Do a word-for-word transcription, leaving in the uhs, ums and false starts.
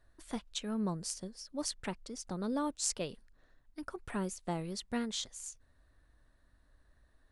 Manufacture of monsters was practiced on a large scale and comprised various branches.